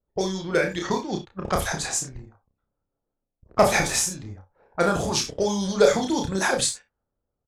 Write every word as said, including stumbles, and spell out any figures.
قيود ولا عندي حدود نبقى في الحبس حسن ليا، نبقى في الحبس حسن ليا. انا نخرج بقيود ولا حدود من الحبس